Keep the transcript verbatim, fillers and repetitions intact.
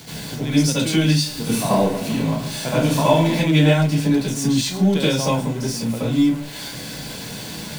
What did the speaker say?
Das Problem ist natürlich eine Frau, wie immer. Er hat eine Frau kennengelernt, die findet er ziemlich gut, er ist auch ein bisschen verliebt.